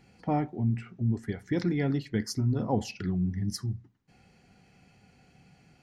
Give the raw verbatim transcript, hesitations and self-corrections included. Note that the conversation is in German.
Park und ungefähr vierteljährlich wechselnde Ausstellungen hinzu.